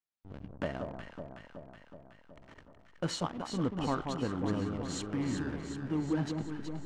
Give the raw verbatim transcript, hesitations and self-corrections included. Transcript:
Bell. Aside from the parts that are really spared, the rest of it